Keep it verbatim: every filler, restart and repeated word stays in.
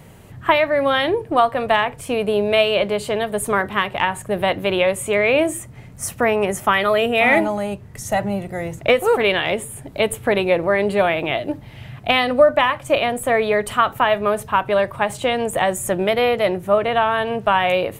Hi everyone, welcome back to the May edition of the SmartPak Ask the Vet video series. Spring is finally here. Finally, seventy degrees. It's Woo. Pretty nice. It's pretty good. We're enjoying it. And we're back to answer your top five most popular questions as submitted and voted on by